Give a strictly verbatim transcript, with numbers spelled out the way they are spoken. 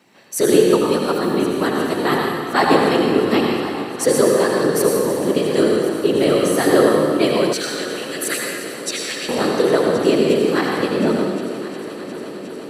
xử lý công việc ở phần mềm quản lý văn bản và điều hành điều hành, sử dụng các ứng dụng hộp thư điện tử, email, Zalo để hỗ trợ đơn vị ngân sách triển khai thanh toán tự động tiền điện thoại điện nước.